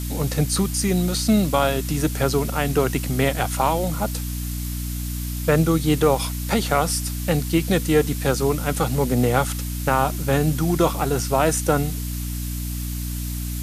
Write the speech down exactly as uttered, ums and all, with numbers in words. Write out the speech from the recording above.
und hinzuziehen müssen, weil diese Person eindeutig mehr Erfahrung hat. Wenn du jedoch Pech hast, entgegnet dir die Person einfach nur genervt: Na, wenn du doch alles weißt, dann